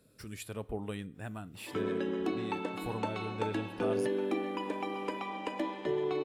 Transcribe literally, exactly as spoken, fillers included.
Şunu işte raporlayın, hemen işte bir foruma gönderelim tarzı.